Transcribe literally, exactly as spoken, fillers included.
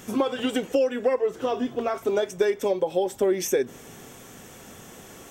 His mother using forty rubbers, called Equinox the next day, told him the whole story. He said,